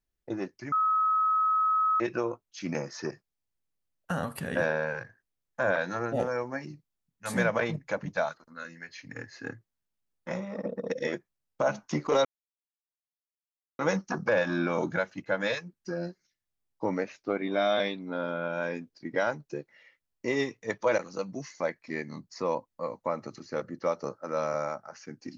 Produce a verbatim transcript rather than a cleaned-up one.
ed è il primo vedo cinese. Ah, ok. Eh, eh, non, non Eh, avevo mai, non mi sì. era mai capitato un anime cinese. È, è particolarmente bello graficamente, come storyline, eh, intrigante. E, e poi la cosa buffa è che non so, eh, quanto tu sia abituato ad- a, a sentire